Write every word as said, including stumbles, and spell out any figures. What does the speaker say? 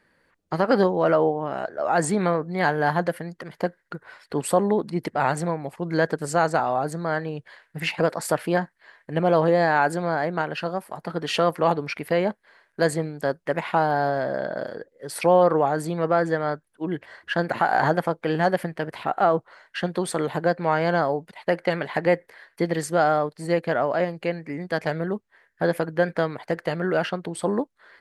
اعتقد هو لو لو عزيمه مبنيه على هدف ان انت محتاج توصل له، دي تبقى عزيمه المفروض لا تتزعزع، او عزيمه يعني مفيش حاجه تاثر فيها. انما لو هي عزيمه قايمه على شغف، اعتقد الشغف لوحده مش كفايه، لازم تتبعها اصرار وعزيمه بقى زي ما تقول، عشان تحقق هدفك. الهدف انت بتحققه عشان توصل لحاجات معينه، او بتحتاج تعمل حاجات، تدرس بقى او تذاكر او ايا كان اللي انت هتعمله. هدفك ده انت محتاج تعمله إيه عشان توصل له.